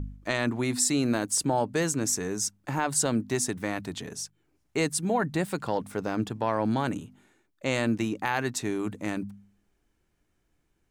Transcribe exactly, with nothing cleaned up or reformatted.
And we've seen that small businesses have some disadvantages. It's more difficult for them to borrow money, and the attitude and